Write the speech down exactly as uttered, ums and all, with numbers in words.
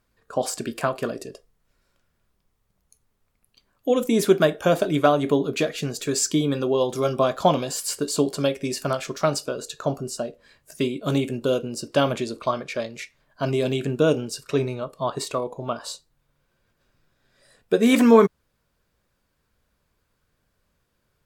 cost to be calculated. All of these would make perfectly valuable objections to a scheme in the world run by economists that sought to make these financial transfers to compensate for the uneven burdens of damages of climate change and the uneven burdens of cleaning up our historical mess. But the even more